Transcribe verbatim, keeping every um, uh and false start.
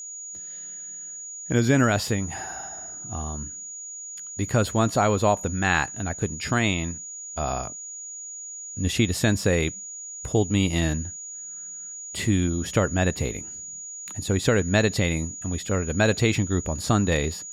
And it was interesting um, because once I was off the mat and I couldn't train, uh, Nishida Sensei pulled me in to start meditating. And so he started meditating, and we started a meditation group on Sundays.